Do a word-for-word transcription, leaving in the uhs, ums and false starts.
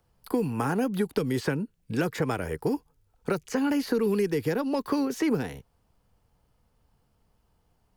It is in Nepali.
को मानवयुक्त मिसन लक्ष्यमा रहेको र चाँडै सुरु हुने देखेर म खुसी भएँ।